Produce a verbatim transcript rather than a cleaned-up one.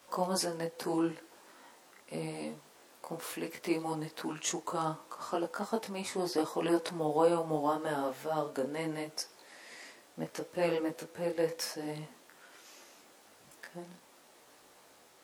המקום הזה נטול אה, קונפליקטים או נטול תשוקה. ככה לקחת מישהו, זה יכול להיות מורה או מורה מהעבר, גננת, מטפל, מטפלת, אה, כן.